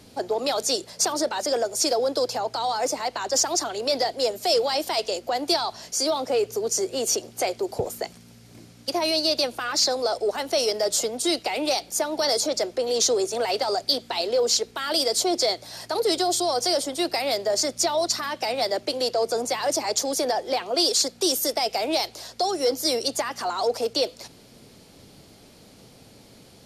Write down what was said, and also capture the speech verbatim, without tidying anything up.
很多妙计，像是把这个冷气的温度调高啊，而且还把这商场里面的免费 WiFi 给关掉，希望可以阻止疫情再度扩散。梨泰院夜店发生了武汉肺炎的群聚感染，相关的确诊病例数已经来到了一百六十八例的确诊。当局就说，这个群聚感染的是交叉感染的病例都增加，而且还出现了两例是第四代感染，都源自于一家卡拉 OK 店。